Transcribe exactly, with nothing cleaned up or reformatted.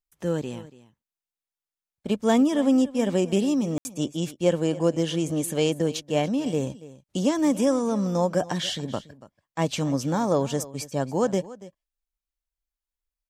История. При планировании первой беременности и в первые годы жизни своей дочки Амелии я наделала много ошибок, о чем узнала уже спустя годы,